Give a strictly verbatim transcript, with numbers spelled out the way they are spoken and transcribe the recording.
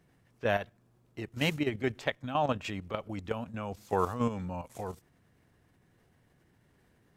that it may be a good technology, but we don't know for whom or, or